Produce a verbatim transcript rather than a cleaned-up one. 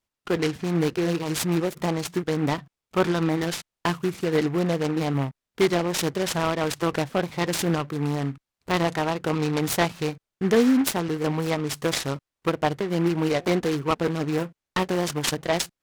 con el fin de que oigáis mi voz tan estupenda, por lo menos, a juicio del bueno de mi amo. Pero a vosotros ahora os toca forjaros una opinión. Para acabar con mi mensaje, doy un saludo muy amistoso, por parte de mi muy atento y guapo novio, a todas vosotras,